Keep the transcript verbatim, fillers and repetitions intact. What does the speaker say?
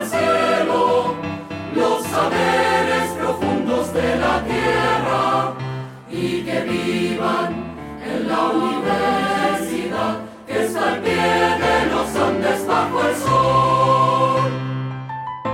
cielo, los saberes profundos de la tierra, y que vivan en la universidad que está al pie de los Andes bajo el sol.